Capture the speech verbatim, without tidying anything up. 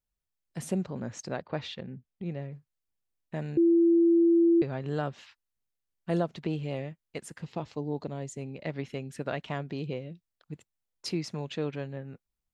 a simpleness to that question, you know. And I love, I love to be here. It's a kerfuffle organising everything so that I can be here with two small children and